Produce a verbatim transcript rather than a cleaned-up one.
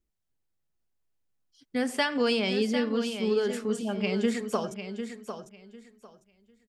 那《三国演义》这部书的出现，肯定就是早